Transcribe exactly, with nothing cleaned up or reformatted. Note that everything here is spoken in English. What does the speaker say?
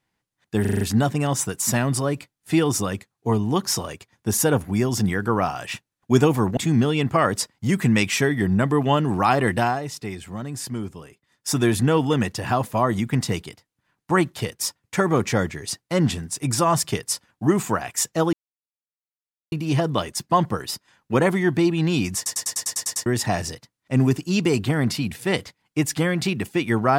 There's nothing else that sounds like, feels like, or looks like the set of wheels in your garage. With over two million parts, you can make sure your number one ride or die stays running smoothly. So there's no limit to how far you can take it. Brake kits, turbochargers, engines, exhaust kits, roof racks, L E D headlights, bumpers, whatever your baby needs, has it. And with eBay Guaranteed Fit, it's guaranteed to fit your ride